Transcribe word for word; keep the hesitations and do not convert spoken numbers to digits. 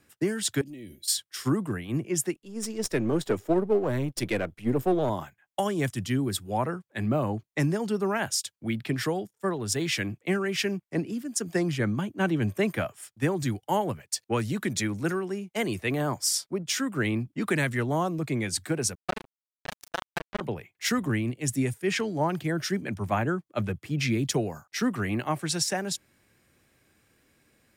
There's good news. TruGreen is the easiest and most affordable way to get a beautiful lawn. All you have to do is water and mow, and they'll do the rest. Weed control, fertilization, aeration, and even some things you might not even think of. They'll do all of it, while you can do literally anything else. With TruGreen, you can have your lawn looking as good as a... TruGreen is the official lawn care treatment provider of the P G A Tour. TruGreen offers a satisfying...